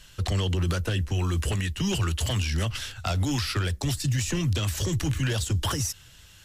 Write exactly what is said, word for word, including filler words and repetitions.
Dans l'ordre de bataille pour le premier tour, le trente juin, à gauche, la constitution d'un front populaire se précise.